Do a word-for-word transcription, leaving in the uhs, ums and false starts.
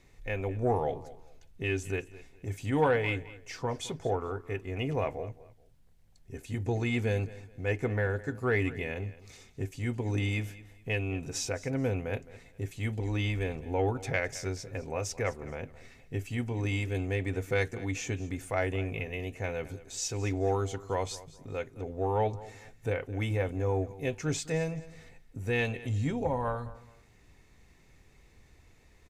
and the world is that if you are a Trump supporter at any level, if you believe in Make America Great Again, if you believe in the Second Amendment, if you believe in lower taxes and less government, if you believe in maybe the fact that we shouldn't be fighting in any kind of silly wars across the, the world that we have no interest in, then you are